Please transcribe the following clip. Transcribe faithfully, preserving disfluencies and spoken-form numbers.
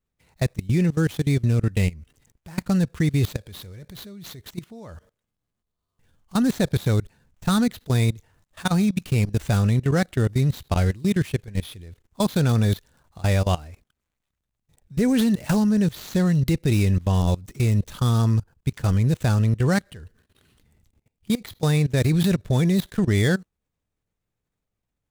at the University of Notre Dame. Back on the previous episode, episode sixty-four. On this episode, Tom explained how he became the founding director of the Inspired Leadership Initiative, also known as I L I. There was an element of serendipity involved in Tom becoming the founding director. He explained that he was at a point in his career